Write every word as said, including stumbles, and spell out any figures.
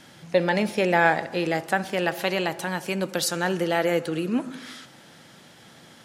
Permanencia y la, y la estancia en las ferias la están haciendo personal del área de turismo.